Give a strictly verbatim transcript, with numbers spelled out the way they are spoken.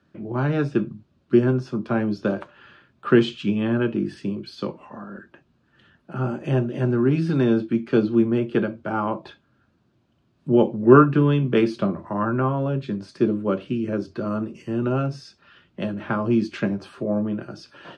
Why has it been sometimes that Christianity seems so hard? Uh, and, and the reason is because we make it about what we're doing based on our knowledge instead of what he has done in us and how he's transforming us.